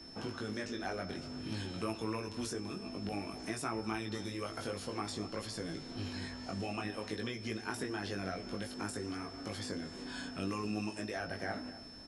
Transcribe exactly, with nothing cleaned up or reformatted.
pour que mettre leen à l'abri. Donc loolu poussé ma bon instant boobu maa ngi dégg ñuy wax affaire formation professionnelle. bon ma ne ok damay génn enseignement général pour def enseignement professionnel loolu moom moo indi à Dakar.